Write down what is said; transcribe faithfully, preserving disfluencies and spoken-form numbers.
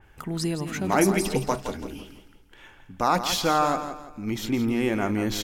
Majú byť opatrní. Báť sa, myslím, nie je na mieste.